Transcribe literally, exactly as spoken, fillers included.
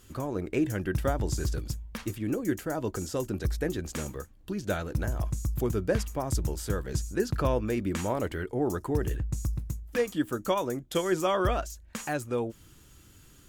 Calling eight hundred Travel Systems. If you know your travel consultant extension's number, please dial it now. For the best possible service, this call may be monitored or recorded. Thank you for calling Toys R Us. As though